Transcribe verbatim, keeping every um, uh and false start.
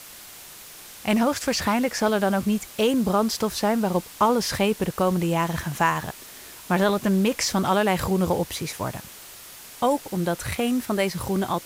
En hoogstwaarschijnlijk zal er dan ook niet één brandstof zijn waarop alle schepen de komende jaren gaan varen, maar zal het een mix van allerlei groenere opties worden. Ook omdat geen van deze groene alternatieven